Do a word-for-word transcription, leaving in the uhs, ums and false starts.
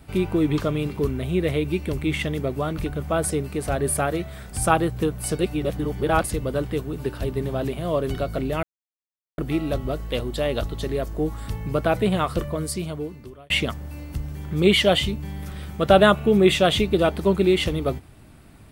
की कोई भी कमी इनको नहीं रहेगी, क्योंकि शनि भगवान की कृपा से इनके सारे सारे सारे विराट से बदलते हुए दिखाई देने वाले हैं और इनका कल्याण भी लगभग तय हो जाएगा। तो चलिए आपको बताते हैं आखिर कौन सी हैं वो दो राशियां। मेष राशि, बता दें आपको मेष राशि के जातकों के लिए शनि भगवान